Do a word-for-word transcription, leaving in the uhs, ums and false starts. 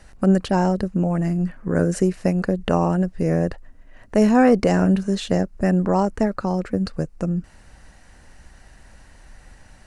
When the child of morning, rosy-fingered dawn, appeared, they hurried down to the ship and brought their cauldrons with them.